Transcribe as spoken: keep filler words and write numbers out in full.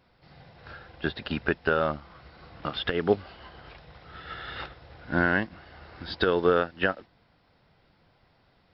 just to keep it uh, uh, stable. Alright, still the